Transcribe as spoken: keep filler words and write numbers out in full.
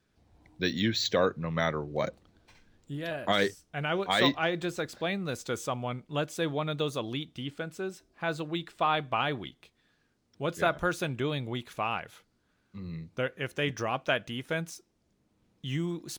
that you start no matter what. Yes. I, and I would I, so I just explained this to someone. Let's say one of those elite defenses has a week five bye week. What's yeah. that person doing week five? Mm. If they drop that defense, you